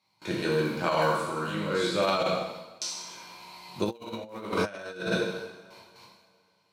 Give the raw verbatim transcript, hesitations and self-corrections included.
articulated power for anyways. Uh, the locomotive had